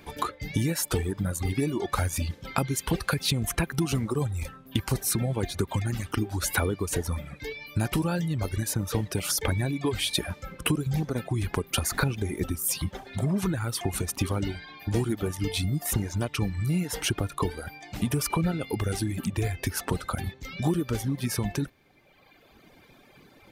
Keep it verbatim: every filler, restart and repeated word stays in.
Jest to jedna z niewielu okazji, aby spotkać się w tak dużym gronie i podsumować dokonania klubu z całego sezonu. Naturalnie magnesem są też wspaniali goście, których nie brakuje podczas każdej edycji. Główne hasło festiwalu Góry bez ludzi nic nie znaczą nie jest przypadkowe i doskonale obrazuje ideę tych spotkań. Góry bez ludzi są tylko